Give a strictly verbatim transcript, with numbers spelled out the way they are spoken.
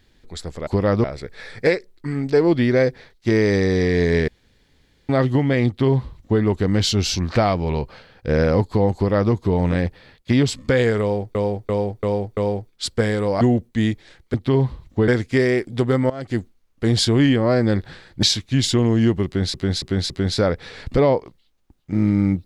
questa frase. E mh, devo dire che un argomento, quello che ha messo sul tavolo eh, Corrado Ocone, che io spero oh, oh, oh, oh, spero gruppi, perché dobbiamo anche, penso io, eh, nel, nel chi sono io per pens- pens- pens- pensare, però mh,